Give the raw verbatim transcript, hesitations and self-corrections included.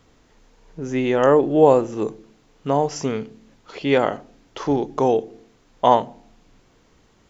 There was nothing here to go on.